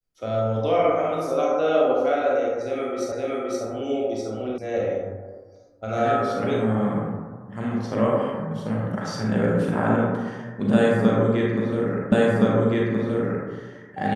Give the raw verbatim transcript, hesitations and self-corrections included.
فموضوع محمد صلاح ده هو فعلا يعني زي ما بيس- زي ما بيسموه بيسموه الثنائي يعني. أيوة أنا الصراحة، بن- محمد صلاح بصراحة من أحسن اللعيبة في العالم، وده يفضل وجهة نظر ده يفضل وجهة نظر يعني